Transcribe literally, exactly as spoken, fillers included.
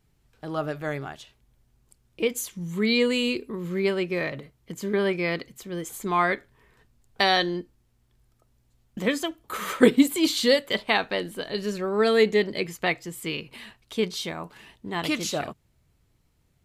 I love it very much. It's really, really good. It's really good. It's really smart. And there's some crazy shit that happens that I just really didn't expect to see. Kids show, not a kid show. show.